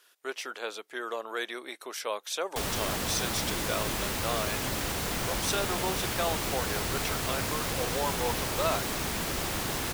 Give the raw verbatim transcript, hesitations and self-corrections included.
Richard has appeared on Radio EcoShock several times since two thousand nine. From Santa Rosa, California, Richard Heinberg, a warm welcome back.